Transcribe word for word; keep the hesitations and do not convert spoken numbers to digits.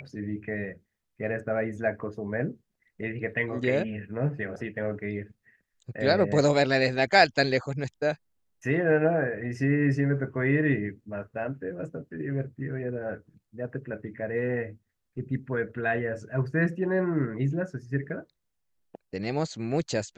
y vi que, que era esta isla Cozumel y dije, tengo que ¿Ya? ir, ¿no? Sí, o sí, tengo que ir. Claro, Eh, puedo verla desde acá, tan lejos no está. sí, no, no, y sí, sí me tocó ir y bastante, bastante divertido. Ya, la- ya te platicaré qué tipo de playas. ¿A ustedes tienen islas así cerca? Tenemos muchas,